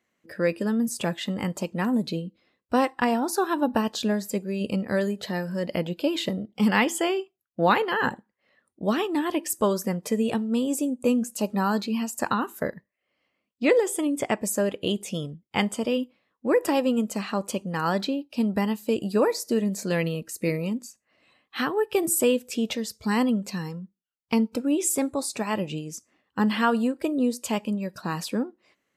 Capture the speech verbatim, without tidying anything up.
curriculum instruction and technology, but I also have a bachelor's degree in early childhood education, and I say, why not? Why not expose them to the amazing things technology has to offer? You're listening to episode eighteen, and today we're diving into how technology can benefit your students' learning experience, how it can save teachers planning time, and three simple strategies on how you can use tech in your classroom